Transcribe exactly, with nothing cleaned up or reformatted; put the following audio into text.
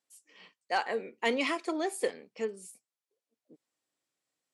Um, and you have to listen because